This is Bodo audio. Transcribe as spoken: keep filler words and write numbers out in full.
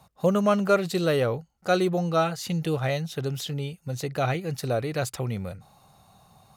हनुमानगढ़ जिल्लायाव कालीबंगा सिन्धु हायेन सोदोमस्रिनि मोनसे गाहाय ओनसोलारि राजथावनिमोन।